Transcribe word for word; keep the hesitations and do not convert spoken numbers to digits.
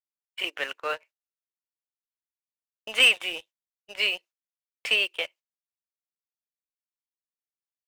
जी, बिल्कुल। जी, जी। जी, ठीक है।